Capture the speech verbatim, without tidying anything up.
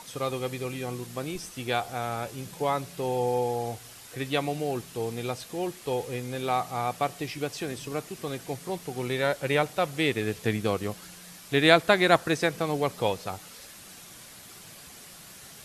sforato capitolino all'urbanistica, eh, in quanto crediamo molto nell'ascolto e nella uh, partecipazione e soprattutto nel confronto con le re realtà vere del territorio, le realtà che rappresentano qualcosa.